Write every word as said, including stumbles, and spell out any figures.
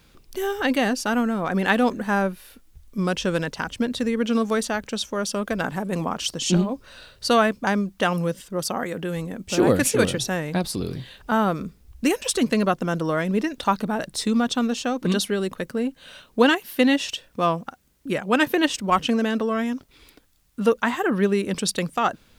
Yeah, I guess. I don't know. I mean, I don't have much of an attachment to the original voice actress for Ahsoka, not having watched the show. Mm-hmm. So I, I'm down with Rosario doing it. But sure, I could see sure. what you're saying. Absolutely. Um, the interesting thing about The Mandalorian, we didn't talk about it too much on the show, but mm-hmm. just really quickly. When I finished, well, yeah, when I finished watching The Mandalorian, the, I had a really interesting thought.